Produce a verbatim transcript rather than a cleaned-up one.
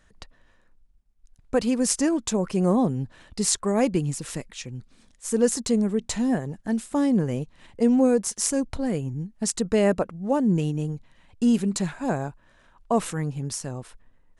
But he was still talking on, describing his affection, soliciting a return, and finally, in words so plain as to bear but one meaning, even to her, offering himself,